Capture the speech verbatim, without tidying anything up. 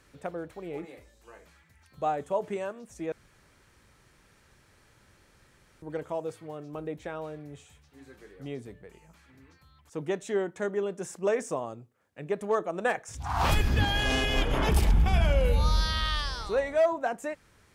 September twenty-eighth. twenty-eighth, right. By twelve p m C S. We're gonna call this one Monday Challenge Music Video. Music video. Mm-hmm. So get your turbulent displays on and get to work on the next. Wow. So there you go, that's it.